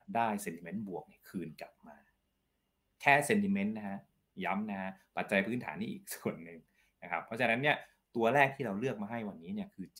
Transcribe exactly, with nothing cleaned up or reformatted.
ได้ sentiment บวกเนี่ยคืนกลับมาแค่ sentiment นะฮะย้ำนะฮะปัจจัยพื้นฐานนี่อีกส่วนหนึ่งนะครับเพราะฉะนั้นเนี่ยตัวแรกที่เราเลือกมาให้วันนี้เนี่ยคือ เจ